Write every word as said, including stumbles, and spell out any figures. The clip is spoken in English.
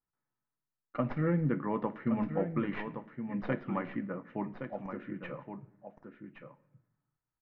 Considering the growth of human population, insects might be the food of the future.